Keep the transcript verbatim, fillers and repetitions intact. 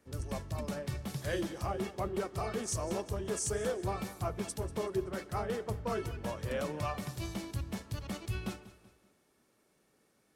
Гей, гай, пам'ятай, сало то є сила, а від спорту відвикай, бо то й могила.